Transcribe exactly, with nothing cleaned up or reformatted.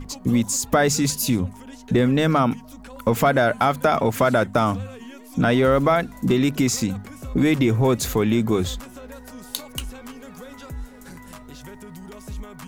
with spicy stew. Dem name am Ofada after Ofada town. Na Yoruba delicacy wey dey hot for Lagos.